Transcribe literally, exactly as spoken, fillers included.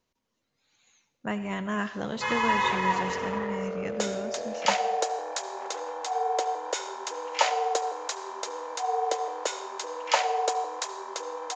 وگرنه اخلاقش که باید شده گذاشتن مهریه درست میشه.